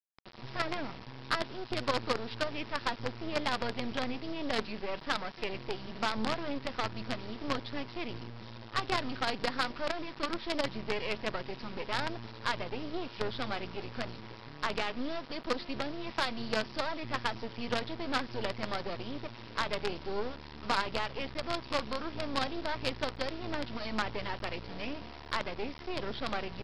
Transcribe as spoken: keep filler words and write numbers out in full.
سلام، از اینکه با فروشگاه تخصصی لوازم جانبی لاجیزر تماس گرفته اید و ما رو انتخاب می‌کنید متشکریم. اگر می‌خواهید به همکاران فروش لاجیزر ارتباطتون بدم، عدد یک رو شماره گیری کنید. اگر نیاز به پشتیبانی فنی یا سوال تخصصی راجع به محصولات ما دارید، عدد دو، و اگر ارتباط با گروه مالی و حسابداری مجموعه مد نظرتونه، عدد سه رو شماره گیری